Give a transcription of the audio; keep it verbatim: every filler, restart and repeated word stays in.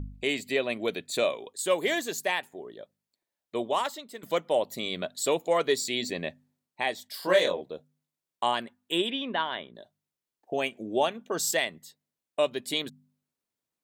He's dealing with a toe. So here's a stat for you. The Washington football team so far this season has trailed on eighty-nine point one percent of the team's